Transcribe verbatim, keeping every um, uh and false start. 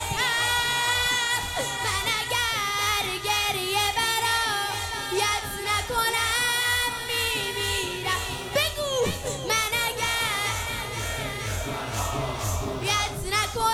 من اگر گریه برایت نکنم میمیرم. بگو من اگر